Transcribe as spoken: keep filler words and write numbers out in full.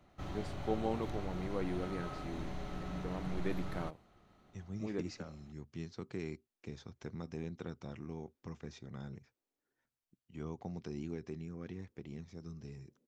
Entonces, ¿cómo uno como amigo ayuda a alguien así? Es un tema muy delicado, Es muy muy difícil. delicado. Yo pienso que, que esos temas deben tratarlo profesionales. Yo, como te digo, he tenido varias experiencias donde